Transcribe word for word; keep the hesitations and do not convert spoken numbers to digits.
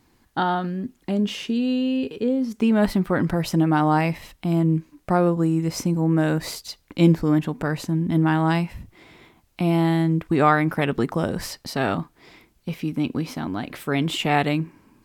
Um, and she is the most important person in my life and probably the single most influential person in my life. And we are incredibly close. So if you think we sound like friends chatting,